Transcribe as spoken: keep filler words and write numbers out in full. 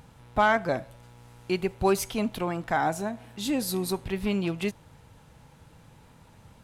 paga. E depois que entrou em casa, Jesus o preveniu de